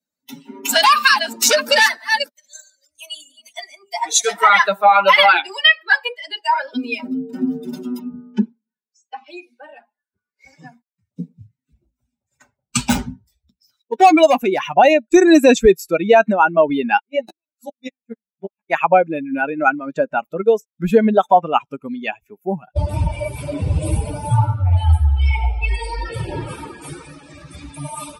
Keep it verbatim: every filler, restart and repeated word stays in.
صراحة أنا شكرا أنا يعني أنت أشكرك على التفاعل الرائع. أنا بدونك ما كنت قدرت أعمل أغنية. مستحيل برا. وطبعا بالإضافة يا حبايب كثير نزل شوية ستوريات نوعا ما ويانا يا حبايب لأنه نارين نوعا ما مشان تعرف ترقص بشوية من اللقطات اللي راح أحطكم إياها تشوفوها.